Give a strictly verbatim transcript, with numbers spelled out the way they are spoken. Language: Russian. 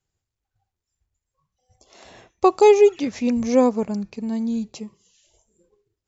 покажите фильм жаворонки на нити